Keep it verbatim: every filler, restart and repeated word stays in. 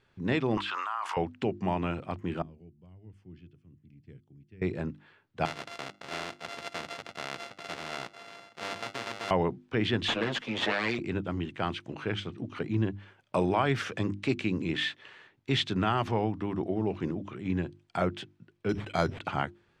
Nederlandse NAVO-topmannen, admiraal Rob Bauer, voorzitter van het Militair Comité, en daar... President Zelensky zei in het Amerikaanse congres dat Oekraïne alive and kicking is. Is de NAVO door de oorlog in Oekraïne uit, uit, uit haar